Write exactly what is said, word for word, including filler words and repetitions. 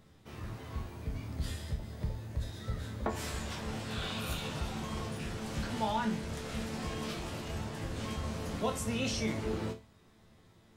Come on. What's the issue?